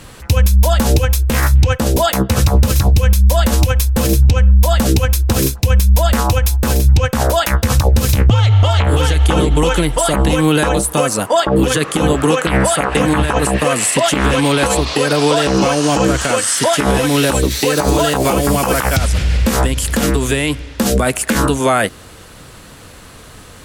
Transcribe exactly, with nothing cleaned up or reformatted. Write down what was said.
Hoje aqui no Brooklyn só tem mulher gostosa. Hoje aqui no Brooklyn só tem mulher gostosa. Se tiver mulher solteira, vou levar uma pra casa. Se tiver mulher solteira, vou levar uma pra casa. Vem que quando vem, vai que quando vai.